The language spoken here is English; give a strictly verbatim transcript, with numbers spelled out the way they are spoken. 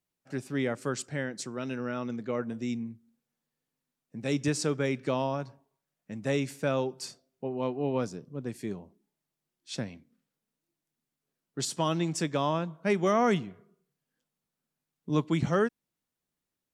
Chapter three, our first parents are running around in the Garden of Eden, and they disobeyed God, and they felt, what, what, what was it? What did they feel? Shame. Responding to God, hey, where are you? Look, we heard